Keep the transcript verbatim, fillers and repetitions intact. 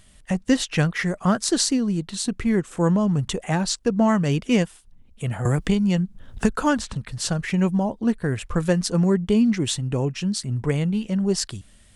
At this juncture, Aunt Cecilia disappeared for a moment to ask the barmaid if, in her opinion, the constant consumption of malt liquors prevents a more dangerous indulgence in brandy and whiskey.